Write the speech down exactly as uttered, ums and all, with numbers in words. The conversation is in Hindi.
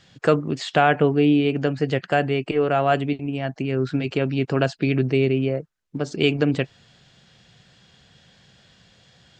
कब स्टार्ट हो गई एकदम से झटका दे के, और आवाज भी नहीं आती है उसमें कि अब ये थोड़ा स्पीड दे रही है, बस एकदम झट